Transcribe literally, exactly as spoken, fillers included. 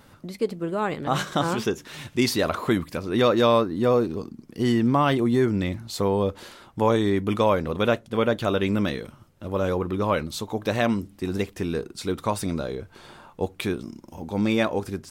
Du ska till Bulgarien, eller? Ja, ja, precis. Det är så jävla sjukt. Alltså, jag, jag, jag, i maj och juni så var jag i Bulgarien då. Det var där, det var där Kalle ringde mig ju. Jag var där jag jobbade i Bulgarien. Så åkte jag hem till, direkt till slutkastningen där ju. Och, och kom med och till,